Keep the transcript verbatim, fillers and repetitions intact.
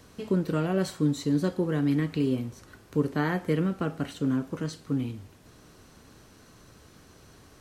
Controla les funcions de cobrament a clients, portada a terme pel personal corresponent.